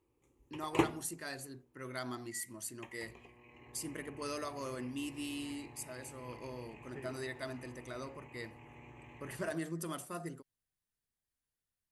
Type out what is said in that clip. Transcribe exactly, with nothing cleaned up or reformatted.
no hago la música desde el programa mismo, sino que siempre que puedo lo hago en MIDI, ¿sabes? O, o conectando Sí. directamente el teclado porque, porque para mí es mucho más fácil.